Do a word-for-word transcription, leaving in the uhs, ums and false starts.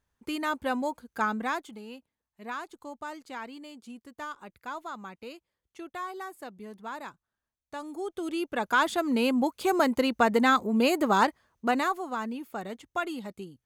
તેના પ્રમુખ કામરાજને રાજગોપાલાચારીને જીતતા અટકાવવા માટે ચૂંટાયેલા સભ્યો દ્વારા તંગુતુરી પ્રકાશમને મુખ્યમંત્રી પદના ઉમેદવાર બનાવવાની ફરજ પડી હતી.